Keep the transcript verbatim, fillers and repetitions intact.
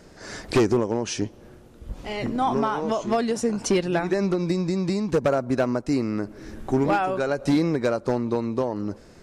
Che tu la conosci? Eh, no, non ma vo voglio sentirla. Din din din din te parabita matin, culumitu wow. Galatin, galaton don don.